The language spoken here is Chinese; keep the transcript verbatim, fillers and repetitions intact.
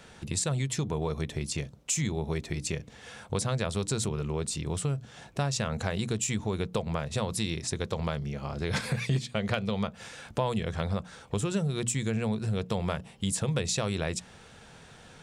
事实上 YouTube 我也会推荐，剧我也会推荐。我常讲说这是我的逻辑。我说大家想想看，一个剧或一个动漫，像我自己也是个动漫迷哈，这个也喜欢看动漫，包括我女儿看看到。我说任何一个剧跟任何任何动漫，以成本效益来讲，